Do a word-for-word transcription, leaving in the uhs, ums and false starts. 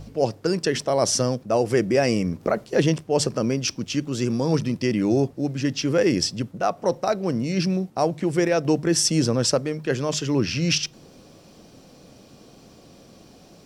Importante a instalação da U V B A M, para que a gente possa também discutir com os irmãos do interior. O objetivo é esse, de dar protagonismo ao que o vereador precisa. Nós sabemos que as nossas logísticas